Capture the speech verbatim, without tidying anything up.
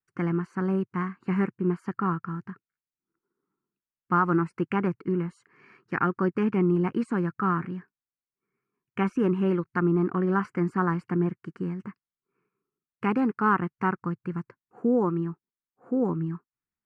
paisuttelemassa leipää ja hörppimässä kaakaota. Paavo nosti kädet ylös ja alkoi tehdä niillä isoja kaaria. Käsien heiluttaminen oli lasten salaista merkkikieltä. Käden kaaret tarkoittivat huomio, huomio.